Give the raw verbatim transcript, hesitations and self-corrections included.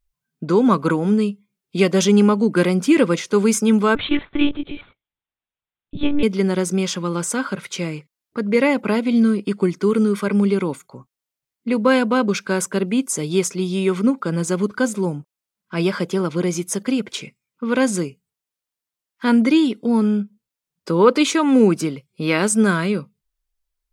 Дом огромный. Я даже не могу гарантировать, что вы с ним вообще встретитесь. Я медленно размешивала сахар в чай, подбирая правильную и культурную формулировку. Любая бабушка оскорбится, если ее внука назовут козлом, а я хотела выразиться крепче, в разы. Андрей, он... Тот еще мудель, я знаю.